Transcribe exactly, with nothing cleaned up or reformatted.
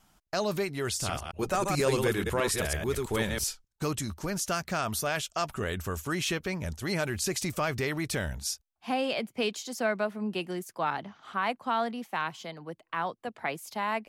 Elevate your style without the elevated price tag with Quince. Go to quince.com slash upgrade for free shipping and three sixty-five day returns. Hey, it's Paige DeSorbo from Giggly Squad. High quality fashion without the price tag.